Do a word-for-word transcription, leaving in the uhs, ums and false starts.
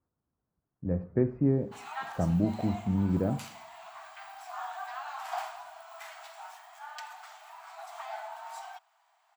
La especie Sambucus nigra